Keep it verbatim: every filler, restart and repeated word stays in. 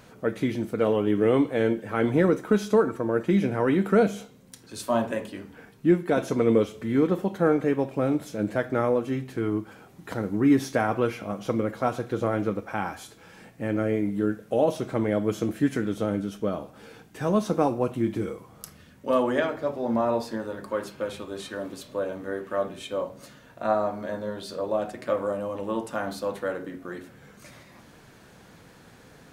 Artesian Fidelity Room, and I'm here with Chris Thornton from Artesian. How are you, Chris? Just fine, thank you. You've got some of the most beautiful turntable plinths and technology to kind of reestablish uh, some of the classic designs of the past. And I, you're also coming up with some future designs as well. Tell us about what you do. Well, we have a couple of models here that are quite special this year on display. I'm very proud to show. Um, and there's a lot to cover, I know, in a little time, so I'll try to be brief.